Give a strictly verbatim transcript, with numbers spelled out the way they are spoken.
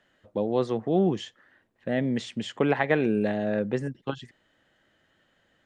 بوظوهوش. فاهم؟ مش مش كل حاجه البيزنس تخش فيه.